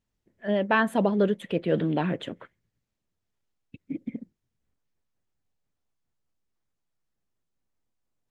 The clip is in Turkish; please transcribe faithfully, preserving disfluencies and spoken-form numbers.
Ee, ben sabahları tüketiyordum daha çok.